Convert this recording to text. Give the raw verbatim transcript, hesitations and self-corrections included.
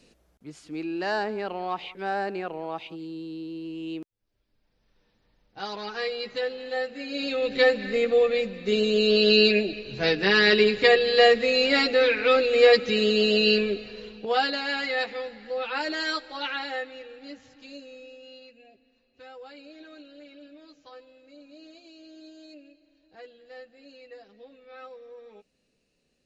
بسم الله الرحمن الرحيم أرأيت الذي يكذب بالدين فذلك الذي يدع اليتيم ولا يحض على طعام المسكين فويل للمصلين الذين هم عن